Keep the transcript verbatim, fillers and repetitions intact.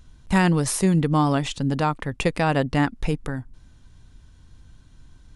pan was soon demolished, and the doctor took out a damp paper.